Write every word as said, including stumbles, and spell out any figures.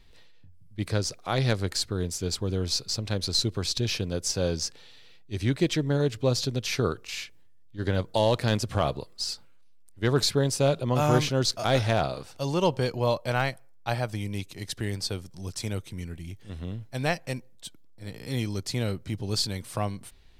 because I have experienced this where there's sometimes a superstition that says, if you get your marriage blessed in the church, you're going to have all kinds of problems. Have you ever experienced that among um, parishioners? Uh, I have. A little bit. Well, and I, I have the unique experience of the Latino community, mm-hmm. and that and, and any Latino people listening from